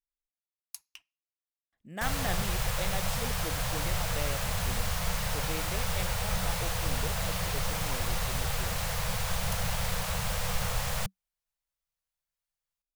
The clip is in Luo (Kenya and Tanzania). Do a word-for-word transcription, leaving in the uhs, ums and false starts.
Nam Namib en achiel kuom kuonde mabeyo e piny, to bende en kama opondo ma ji oseng'eyo weche mopondo.